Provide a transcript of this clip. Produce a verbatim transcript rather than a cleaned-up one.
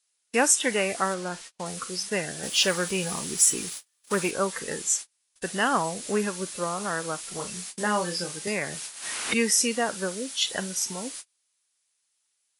Yesterday our left flank was there, at Shevardino, you see, where the oak is. But now we have withdrawn our left wing. Now it is over there. Do you see that village and the smoke?